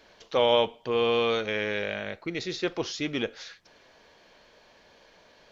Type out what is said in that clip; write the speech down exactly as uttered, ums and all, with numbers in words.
Stop, eh, quindi sì, sì, è possibile.